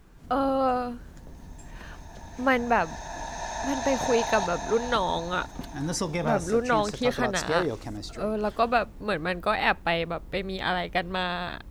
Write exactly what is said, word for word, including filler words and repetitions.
เออมันแบบมันไปคุยกับแบบรุ่นน้องอะแบบรุ่นน้องที่คณะเออแล้วก็แบบเหมือนมันก็แอบไปแบบไปมีอะไรกันมา